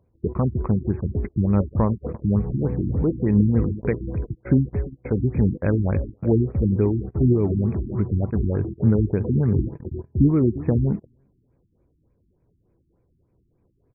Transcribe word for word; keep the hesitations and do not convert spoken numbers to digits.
the consequences of Donald Trump's controversy, which in many respects treats traditional allies worse than those who were once regarded as America's enemies. We will examine